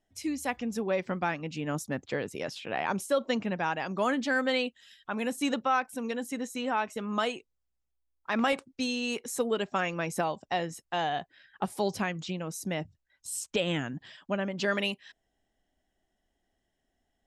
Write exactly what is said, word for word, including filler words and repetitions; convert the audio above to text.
two seconds away from buying a Geno Smith jersey yesterday. I'm still thinking about it. I'm going to Germany. I'm going to see the Bucs. I'm going to see the Seahawks. It might, I might be solidifying myself as a, a full-time Geno Smith stan when I'm in Germany.